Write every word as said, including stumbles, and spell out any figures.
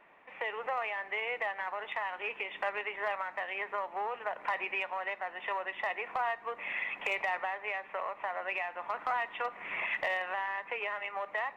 سه روز آینده در نوار شرقی کشور به ویژه در منطقه زابل و پدیده غالب وزش باد شدید خواهد بود که در بعضی از ساعات سبب گرد و خاک خواهد شد و طی همین مدت